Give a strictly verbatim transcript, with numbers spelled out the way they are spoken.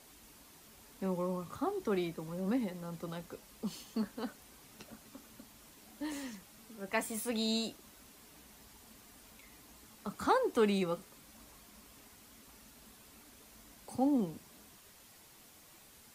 でもこれカントリーとも読めへん、なんとなく難しすぎ。あ、カントリーはコン